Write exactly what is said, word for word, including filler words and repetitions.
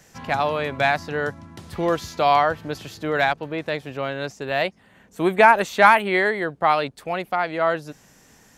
Callaway Ambassador Tour Star, Mister Stuart Appleby, thanks for joining us today. So we've got a shot here. You're probably twenty-five yards